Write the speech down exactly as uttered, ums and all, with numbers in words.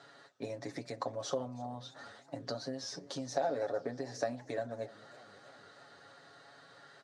identifiquen cómo somos. Entonces, quién sabe, de repente se están inspirando en ellos.